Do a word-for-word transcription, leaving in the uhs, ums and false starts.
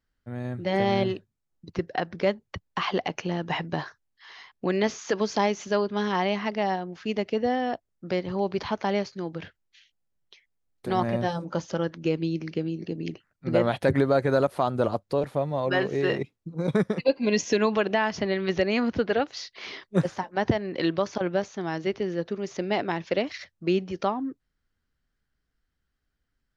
تمام ده ال- تمام. بتبقى بجد احلى اكله بحبها. والناس بص عايز تزود معاها عليها حاجه مفيده كده، ب- هو بيتحط عليها صنوبر، نوع تمام. كده مكسرات، جميل جميل جميل ده بجد. محتاج لي بقى كده لفة عند العطار، فاهم اقول له بس ايه؟ سيبك من الصنوبر ده عشان الميزانيه ما تضربش. بس عامه البصل بس مع زيت الزيتون والسماق مع الفراخ بيدي طعم